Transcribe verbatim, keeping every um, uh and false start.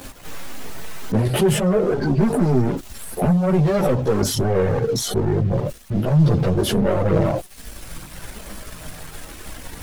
熱中症、よくあんまり出なかったですね、そういうの。何だったんでしょうね、あれは。